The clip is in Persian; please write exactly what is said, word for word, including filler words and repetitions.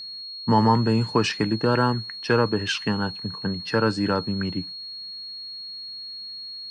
مامان به این خوشگلی دارم، چرا بهش خیانت میکنی؟ چرا زیرآبی میری؟